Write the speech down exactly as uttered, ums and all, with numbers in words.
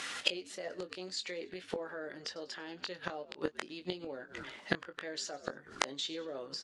Kate sat looking straight before her until time to help with the evening work and prepare supper. Then she arose.